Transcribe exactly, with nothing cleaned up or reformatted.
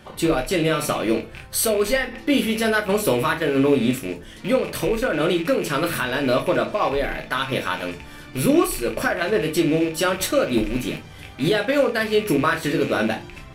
就要尽量少用。首先，必须将它从首发阵容中移除，用投射能力更强的汉兰德或者鲍威尔搭配哈登，如此快船队的进攻将彻底无解，也不用担心主巴持这个短板。